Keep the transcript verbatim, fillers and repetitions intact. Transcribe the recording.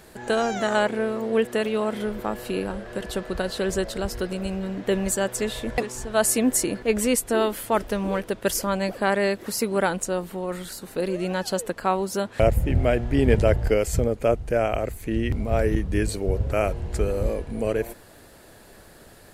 Dar ulterior va fi perceput acel zece la sută din indemnizație și se va simți. Există foarte multe persoane care cu siguranță vor suferi din această cauză. Ar fi mai bine dacă sănătatea ar fi mai dezvoltată, mă refer